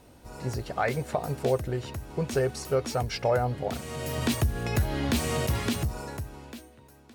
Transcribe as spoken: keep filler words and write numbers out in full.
die sich eigenverantwortlich und selbstwirksam steuern wollen.